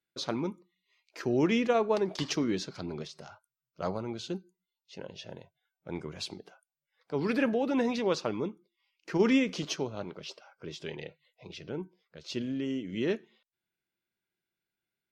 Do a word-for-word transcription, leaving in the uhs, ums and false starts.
삶은 교리라고 하는 기초 위에서 갖는 것이다. 라고 하는 것은 지난 시간에 언급을 했습니다. 그러니까 우리들의 모든 행실과 삶은 교리에 기초한 것이다. 그리스도인의 행실은 그러니까 진리 위에